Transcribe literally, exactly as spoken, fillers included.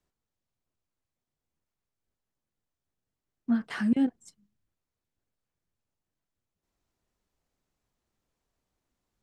아, 당연하지.